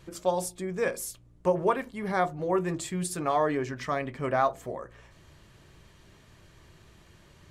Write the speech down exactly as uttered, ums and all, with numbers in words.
If it's false, do this. But what if you have more than two scenarios you're trying to code out for?